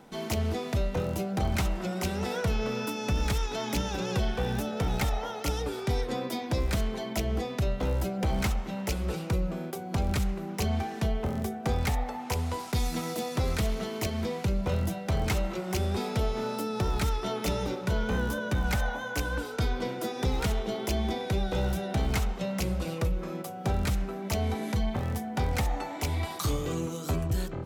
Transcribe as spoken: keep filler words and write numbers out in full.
Кылыгың